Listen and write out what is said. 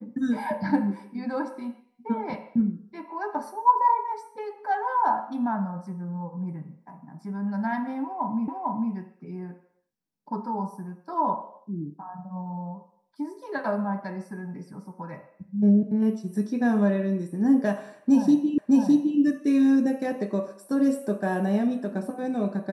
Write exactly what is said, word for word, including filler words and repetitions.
うん。誘導していっうん。て、うん。で、こうやっぱ壮大な視点から今の自分を見るみたいな、自分の内面を見るを見るっていうことをすると、うん。あの、気づきが生まれたりするんですよ、そこで。へえ、気づきが生まれるんですね。なんかね、はい。ヒーリンね、ヒーはい。リングっていうだけあって、こうストレスとか悩みとかそういうのを抱